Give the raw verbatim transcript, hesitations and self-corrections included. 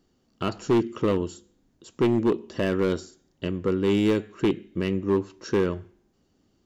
Artillery Close, Springwood Terrace and Berlayer Creek Mangrove Trail.